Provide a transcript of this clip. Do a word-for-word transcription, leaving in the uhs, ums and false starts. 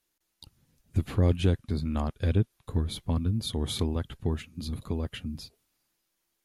The project does not edit, correspondence or select portions of collections.